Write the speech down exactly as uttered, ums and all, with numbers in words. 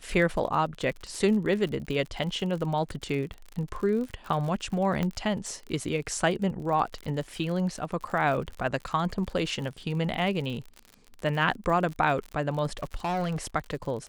fearful object soon riveted the attention of the multitude, and proved how much more intense is the excitement wrought in the feelings of a crowd by the contemplation of human agony than that brought about by the most appalling spectacles